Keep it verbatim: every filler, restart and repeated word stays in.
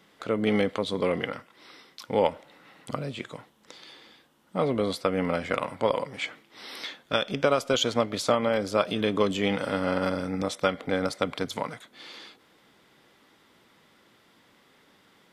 robimy, po co to robimy. Ło, ale dziko. A sobie zostawimy na zielono, podoba mi się. I teraz też jest napisane, za ile godzin następny, następny dzwonek.